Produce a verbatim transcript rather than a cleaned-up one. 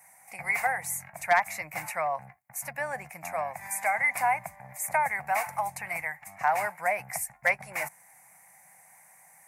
The reverse, traction control, stability control, starter type, starter belt alternator, power brakes, braking assist.